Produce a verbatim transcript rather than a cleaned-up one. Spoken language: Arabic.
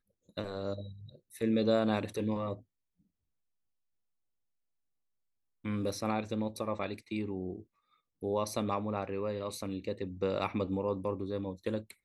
آه، الفيلم ده انا عرفت ان هو مم، بس انا عرفت ان هو اتصرف عليه كتير و... وهو اصلا معمول على الروايه اصلا الكاتب احمد مراد برضو زي ما قلت لك.